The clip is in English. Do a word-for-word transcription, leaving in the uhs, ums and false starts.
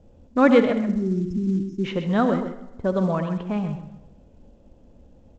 nor did Emily intend she should know it till the morning came.